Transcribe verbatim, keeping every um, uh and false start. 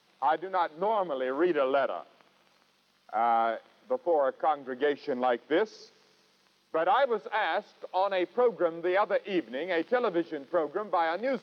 I do not normally read a letter uh, before a congregation like this, but I was asked on a program the other evening, a television program by a news